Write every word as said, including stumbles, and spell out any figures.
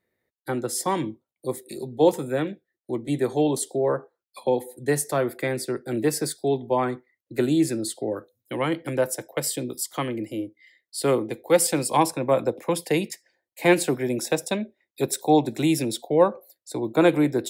and the sum of both of them would be the whole score of this type of cancer, and this is called by Gleason score, all right? And that's a question that's coming in here. So the question is asking about the prostate cancer grading system. It's called the Gleason score. So we're gonna grade the